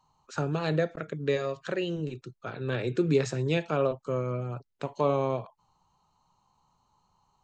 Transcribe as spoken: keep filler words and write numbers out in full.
sama ada perkedel kering gitu Kak. Nah itu biasanya kalau ke toko